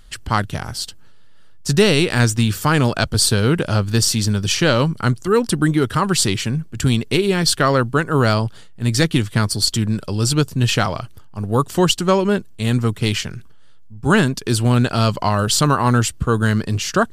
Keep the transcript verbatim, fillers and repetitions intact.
podcast. Today, as the final episode of this season of the show, I'm thrilled to bring you a conversation between A E I scholar Brent Orrell and Executive Council student Elizabeth Nishala on workforce development and vocation. Brent is one of our Summer Honors Program instructors